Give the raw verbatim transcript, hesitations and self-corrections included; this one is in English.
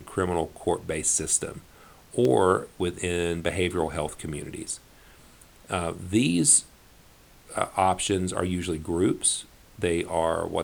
criminal court-based system or within behavioral health communities. Uh, these uh, options are usually groups. They are what